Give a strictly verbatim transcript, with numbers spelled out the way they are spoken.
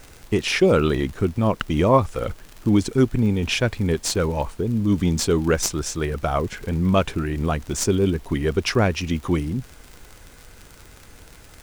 It surely could not be Arthur, who was opening and shutting it so often, moving so restlessly about, and muttering like the soliloquy of a tragedy queen.